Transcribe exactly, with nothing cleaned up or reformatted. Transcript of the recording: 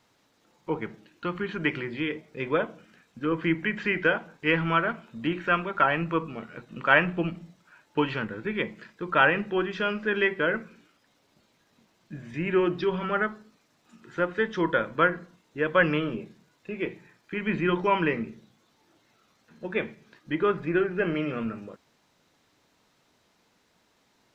Okay, तो फिर से देख लीजिए एक बार, जो फिफ्टी थ्री था ये हमारा डी एग्जाम का करेंट करेंट पोजीशन था, ठीक है। तो करेंट पोजीशन से लेकर जीरो जो हमारा सबसे छोटा बट यहाँ पर नहीं है, ठीक है, फिर भी जीरो को हम लेंगे, okay, because zero is the minimum number.